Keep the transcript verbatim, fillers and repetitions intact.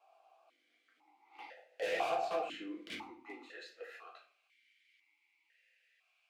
A awesome shoe impinges the foot.